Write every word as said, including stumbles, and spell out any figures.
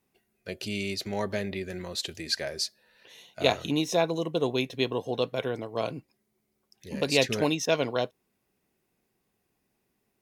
Like, he's more bendy than most of these guys. Yeah, um, he needs to add a little bit of weight to be able to hold up better in the run. Yeah, but he had twenty-seven reps.